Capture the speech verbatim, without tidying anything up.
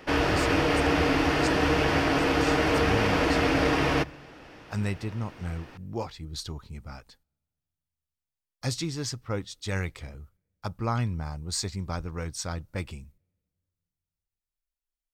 And they did not know what he was talking about. As Jesus approached Jericho, a blind man was sitting by the roadside begging.